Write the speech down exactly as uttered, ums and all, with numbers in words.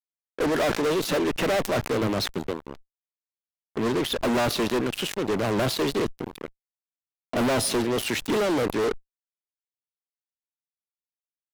Öbür arkadaşı sen de kerahat vakti namaz kıldın mı? Öbür diyor ki Allah'a secde etmek suç mu diyor. Ben Allah'a secde ettim diyor. Allah'a secde etmek suç değil ama diyor